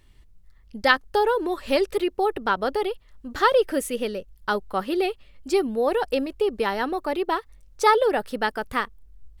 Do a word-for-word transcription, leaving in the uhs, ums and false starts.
ଡାକ୍ତର ମୋ' health report ବାବଦରେ ଭାରି ଖୁସି ହେଲେ ଆଉ କହିଲେ ଯେ ମୋର ଏମିତି ବ୍ୟାୟାମ କରିବା ଚାଲୁ ରଖିବା କଥା ।